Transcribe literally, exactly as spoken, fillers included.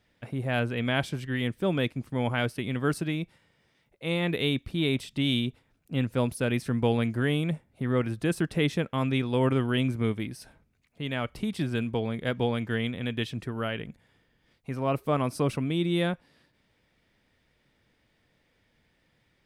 He has a master's degree in filmmaking from Ohio State University and a P H D in film studies from Bowling Green. He wrote his dissertation on the Lord of the Rings movies. He now teaches in Bowling at Bowling Green in addition to writing. He's a lot of fun on social media.